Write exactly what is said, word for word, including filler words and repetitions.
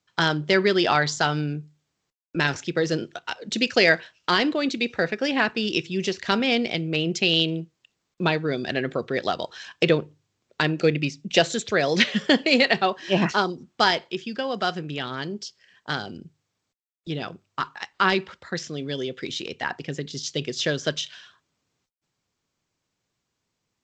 Um, there really are some mousekeepers. And uh, to be clear, I'm going to be perfectly happy if you just come in and maintain my room at an appropriate level. I don't, I'm going to be just as thrilled, you know, yeah. um, but if you go above and beyond, um, you know, I, I personally really appreciate that because I just think it shows such